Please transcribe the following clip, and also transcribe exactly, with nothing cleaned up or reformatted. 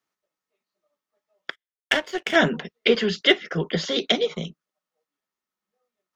At the camp it was difficult to see anything.